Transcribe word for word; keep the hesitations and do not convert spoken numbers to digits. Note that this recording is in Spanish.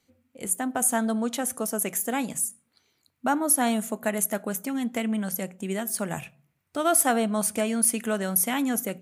están pasando muchas cosas extrañas. Vamos a enfocar esta cuestión en términos de actividad solar. Todos sabemos que hay un ciclo de once años de